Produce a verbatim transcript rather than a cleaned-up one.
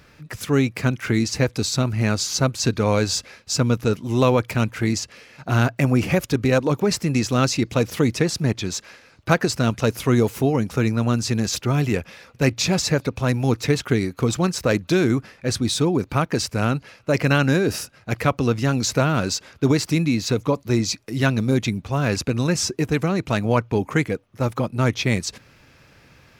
three countries have to somehow subsidise some of the lower countries, uh, and we have to be able, like West Indies last year played three test matches. Pakistan played three or four, including the ones in Australia. They just have to play more test cricket, because once they do, as we saw with Pakistan, they can unearth a couple of young stars. The West Indies have got these young emerging players, but unless if they're only playing white ball cricket, they've got no chance.